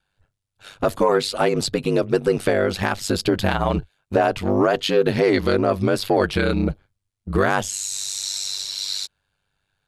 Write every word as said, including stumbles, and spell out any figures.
Of course, I am speaking of Middling Fair's half-sister town, that wretched haven of misfortune, Grass...